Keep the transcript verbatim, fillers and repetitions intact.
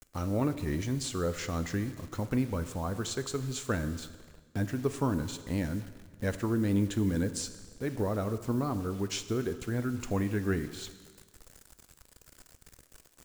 On one occasion, Saref Chantry, accompanied by five or six of his friends, entered the furnace and, after remaining two minutes, they brought out a thermometer which stood at three hundred twenty degrees.